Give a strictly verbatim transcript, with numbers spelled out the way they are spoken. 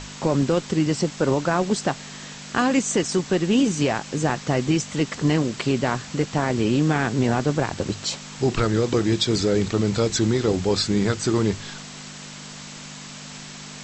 kom do trideset prvog avgusta, ali se supervizija za taj distrikt ne ukida. Detalje ima Milad Obradović. Upravni odbor Vijeća za implementaciju mira u Bosni i Hercegovini